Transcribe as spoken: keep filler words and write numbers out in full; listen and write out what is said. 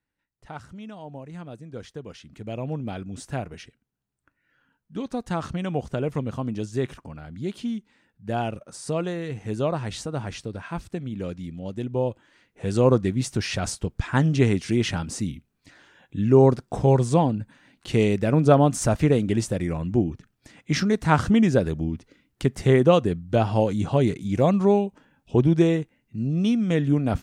تخمین آماری هم از این داشته باشیم که برامون ملموس‌تر بشه. دو تا تخمین مختلف رو میخوام اینجا ذکر کنم. یکی در سال هزار و هشتصد و هشتاد و هفت میلادی معادل با هزار و دویست و شصت و پنج هجری شمسی، لرد کورزان که در اون زمان سفیر انگلیس در ایران بود، ایشون یه تخمینی زده بود که تعداد بهائی‌های ایران رو حدود نیم میلیون نفر